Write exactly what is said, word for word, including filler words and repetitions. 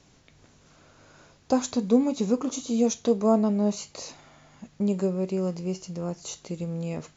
так что думайте выключить ее чтобы она носит не говорила двести двадцать четыре мне